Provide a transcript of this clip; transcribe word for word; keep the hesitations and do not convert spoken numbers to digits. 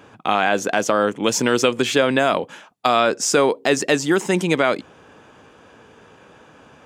uh, as as our listeners of the show know. Uh, so as as you're thinking about